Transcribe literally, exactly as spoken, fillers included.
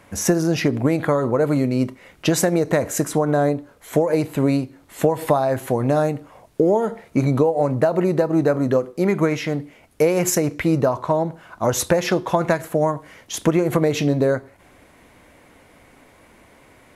a citizenship, green card, whatever you need, just send me a text, six one nine, four eight three, four five four nine, or you can go on w w w dot immigration asap dot com, our special contact form. Just put your information in there